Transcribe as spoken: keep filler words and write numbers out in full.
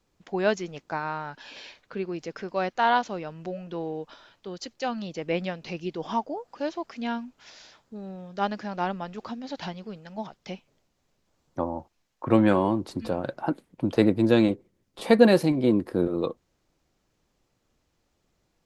보여지니까. 그리고 이제 그거에 따라서 연봉도 또 측정이 이제 매년 되기도 하고, 그래서 그냥, 어, 나는 그냥 나름 만족하면서 다니고 있는 것 같아. 어, 그러면 진짜 음, 한, 좀 되게 굉장히 최근에 생긴 그